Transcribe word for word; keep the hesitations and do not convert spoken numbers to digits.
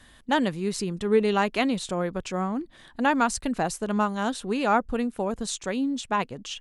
None of you seem to really like any story but your own, and I must confess that among us we are putting forth a strange baggage.